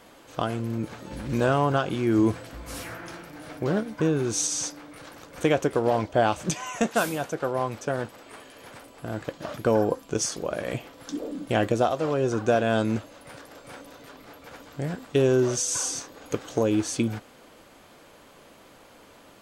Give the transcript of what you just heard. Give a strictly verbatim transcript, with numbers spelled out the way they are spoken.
Fine. No, not you. Where is... I think I took a wrong path. I mean, I took a wrong turn. Okay, go this way. Yeah, because that other way is a dead end. Where is the place he...